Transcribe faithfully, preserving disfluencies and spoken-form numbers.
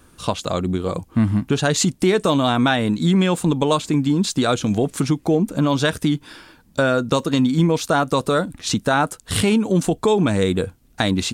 gastouderbureau. Mm-hmm. Dus hij citeert dan aan mij een e-mail van de Belastingdienst die uit zo'n W O P-verzoek komt. En dan zegt hij uh, dat er in die e-mail staat dat er, citaat, geen onvolkomenheden, einde